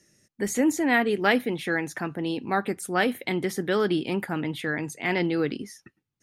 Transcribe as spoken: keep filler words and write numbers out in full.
The Cincinnati Life Insurance Company markets life and disability income insurance and annuities.